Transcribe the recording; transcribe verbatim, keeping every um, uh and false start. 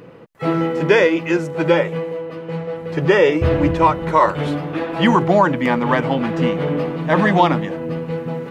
Today is the day. Today we talk cars. You were born to be on the Red Holman team. Every one of you.